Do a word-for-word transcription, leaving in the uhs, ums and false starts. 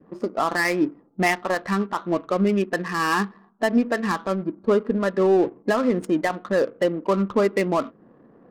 รู้สึกอะไรแม้กระทั่งปักหมดก็ไม่มีปัญหาแต่มีปัญหาตอนหยิบถ้วยขึ้นมาดูแล้วเห็นสีดำเคลอะเต็มก้นถ้วยไปหมด